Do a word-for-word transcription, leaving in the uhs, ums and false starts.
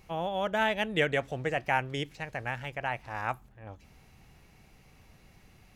อ๋อได้งั้นเดี๋ยวเดี๋ยวผมไปจัดการบีฟช่างแต่งหน้าให้ก็ได้ครับโอเค